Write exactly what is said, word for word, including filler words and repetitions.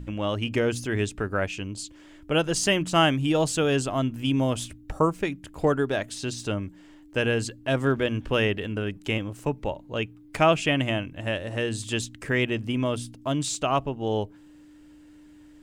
well. He goes through his progressions. But at the same time, he also is on the most perfect quarterback system that has ever been played in the game of football. Like, Kyle Shanahan ha- has just created the most unstoppable